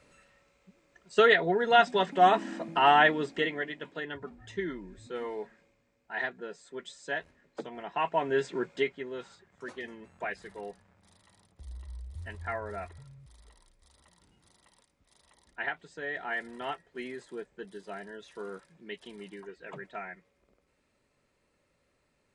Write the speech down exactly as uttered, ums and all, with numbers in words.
So yeah, where we last left off, I was getting ready to play number two. So I have the Switch set. So I'm going to hop on this ridiculous freaking bicycle and power it up. I have to say, I am not pleased with the designers for making me do this every time.